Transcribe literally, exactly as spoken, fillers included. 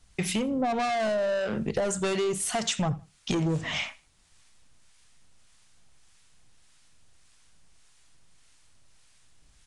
bir film ama biraz böyle saçma geliyor.